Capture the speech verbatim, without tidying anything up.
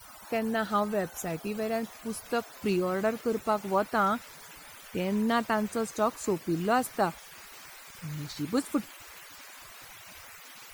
तेन्ना हांव वेबसायटी वेल्यान पुस्तक प्री ऑर्डर करपाक वतां तेन्ना तांचो स्टॉक सोंपिल्लो आसता. नशीबच फुट